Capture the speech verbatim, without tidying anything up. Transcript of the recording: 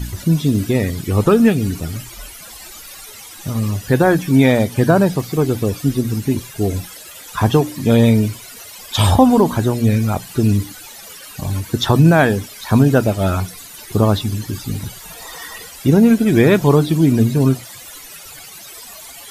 숨진 게 여덟 명입니다. 어, 배달 중에 계단에서 쓰러져서 숨진 분도 있고, 가족여행, 처음으로 가족여행을 앞둔 어, 그 전날 잠을 자다가 돌아가신 분도 있습니다. 이런 일들이 왜 벌어지고 있는지 오늘